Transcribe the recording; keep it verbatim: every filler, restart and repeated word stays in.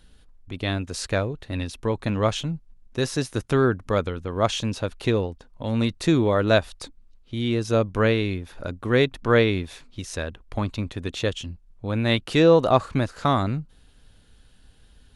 began the scout in his broken Russian. "This is the third brother the Russians have killed. Only two are left. He is a brave, a great brave," he said, pointing to the Chechen. "When they killed Ahmed Khan,